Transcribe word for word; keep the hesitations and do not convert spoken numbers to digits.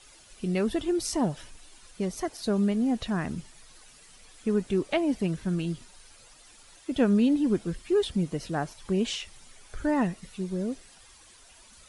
He knows it himself. He has said so many a time. He would do anything for me. You don't mean he would refuse me this last wish, prayer, if you will?"